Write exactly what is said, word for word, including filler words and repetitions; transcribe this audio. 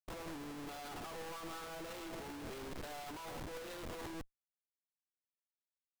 ما حرم عليكم إلا ما اضطررتم